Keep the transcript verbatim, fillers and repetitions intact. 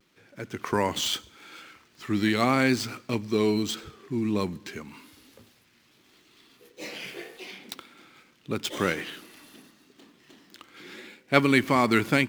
at the cross through the eyes of those who loved him. Let's pray. Heavenly Father, thank